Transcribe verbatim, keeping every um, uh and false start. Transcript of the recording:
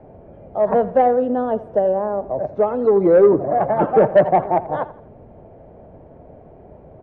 Of a very nice day out. I'll strangle you.